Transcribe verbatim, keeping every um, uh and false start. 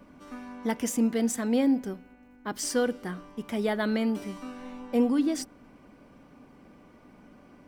la que sin pensamiento, absorta y calladamente, engulles